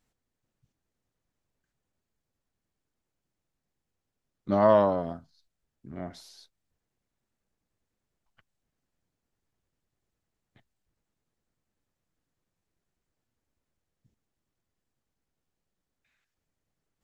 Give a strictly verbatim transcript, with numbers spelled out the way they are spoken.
Nossa, nossa.